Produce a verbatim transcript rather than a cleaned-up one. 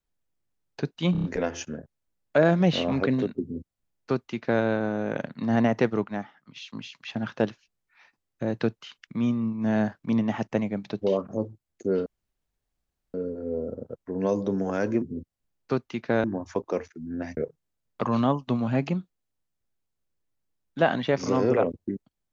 توتي. ممكن على الشمال. آه ماشي، اه حط ممكن. توتي جناح. توتي ك هنعتبره جناح، مش مش مش هنختلف. آه توتي. مين آه مين الناحية التانية جنب توتي؟ وهحط آه، رونالدو مهاجم. توتي ك وهفكر في الناحية رونالدو مهاجم. لا، انا شايف رونالدو لا. الظاهرة.